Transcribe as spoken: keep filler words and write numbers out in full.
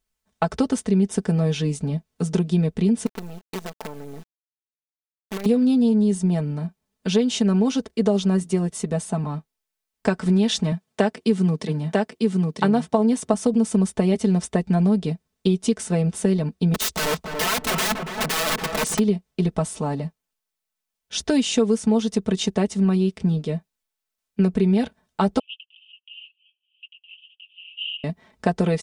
А кто-то стремится к иной жизни, с другими принципами и законами. Мое мнение неизменно. Женщина может и должна сделать себя сама. Как внешне, так и внутренне. Так и внутренне. Она вполне способна самостоятельно встать на ноги и идти к своим целям и мечтам. Попросили или послали. Что еще вы сможете прочитать в моей книге? Например, о том, которые